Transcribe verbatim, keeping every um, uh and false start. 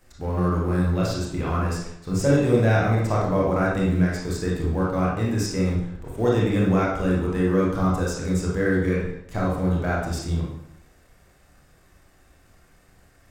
Well, in order to win, let's just be honest. So instead of doing that, I'm going to talk about what I think New Mexico State could work on in this game before they begin W A C play with a road contest against a very good California Baptist team.